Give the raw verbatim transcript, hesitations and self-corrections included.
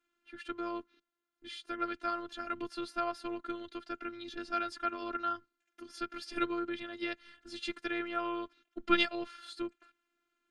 Už to bylo, když takhle vytáhnu třeba robot, co dostává solo kill, to v té první hře z Arenská do Orna. To se prostě robovi běžně neděje. Zvyček, který měl úplně off vstup